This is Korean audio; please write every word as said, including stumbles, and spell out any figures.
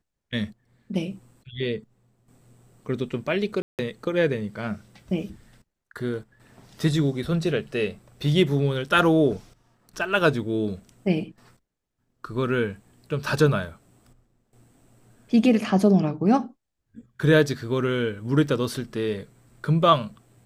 네. 네. 이게 그래도 좀 빨리 끓여, 끓여야 되니까 네. 그 돼지고기 손질할 때 비계 부분을 따로 잘라가지고 네. 그거를 좀 다져놔요. 비계를 다져 놓으라고요? 그래야지 그거를 물에다 넣었을 때 금방